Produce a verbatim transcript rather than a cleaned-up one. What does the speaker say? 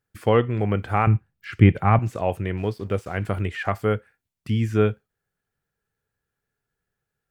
Folgen momentan spät abends aufnehmen muss und das einfach nicht schaffe, diese